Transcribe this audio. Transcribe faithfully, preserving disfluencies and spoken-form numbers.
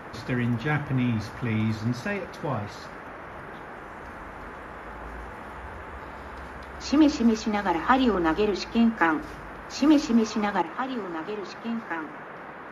They're in Japanese, please, and say it twice. しめしめしながら針を投げる試験官。しめしめしながら針を投げる試験官。